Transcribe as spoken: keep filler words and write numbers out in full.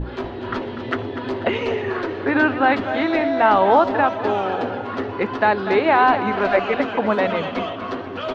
Pero Raquel es la otra, po. Está Lea y Raquel es como la enemiga.